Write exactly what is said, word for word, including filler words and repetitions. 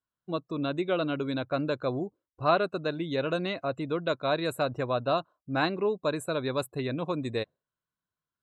ಮತ್ತು ನದಿಗಳ ನಡುವಿನ ಕಂದಕವು ಭಾರತದಲ್ಲಿ ಎರಡನೇ ಅತಿದೊಡ್ಡ ಕಾರ್ಯಸಾಧ್ಯವಾದ ಮ್ಯಾಂಗ್ರೋವ್ ಪರಿಸರ ವ್ಯವಸ್ಥೆಯನ್ನು ಹೊಂದಿದೆ.